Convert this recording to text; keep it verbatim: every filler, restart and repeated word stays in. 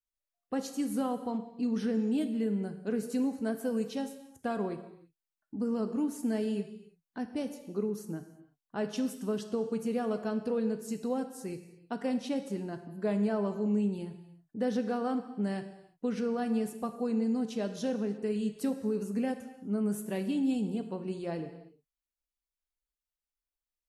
почти залпом и уже медленно, растянув на целый час второй. Было грустно и опять грустно, а чувство, что потеряла контроль над ситуацией, окончательно вгоняло в уныние. Даже галантное пожелание спокойной ночи от Джервальда и теплый взгляд на настроение не повлияли.